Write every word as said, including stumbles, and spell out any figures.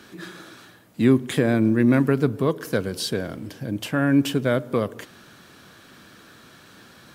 You can remember the book that it's in and turn to that book